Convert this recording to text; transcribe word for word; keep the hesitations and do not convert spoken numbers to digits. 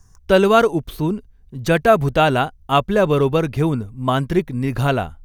तलवार उपसून जटाभुताला आपल्याबरोबर घेऊन मांत्रिक निघाला.